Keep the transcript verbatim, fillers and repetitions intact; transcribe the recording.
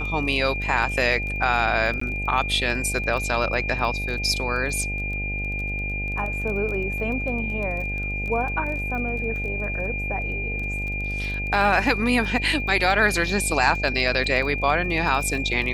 homeopathic um, options that they'll sell at like the health food stores. Absolutely. Same thing here. What are some of your favorite herbs that you use? Uh, me and my, my daughters were just laughing the other day. We bought a new house in January.